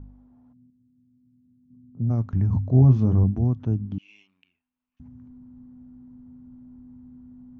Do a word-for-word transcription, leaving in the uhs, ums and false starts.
Как легко заработать деньги.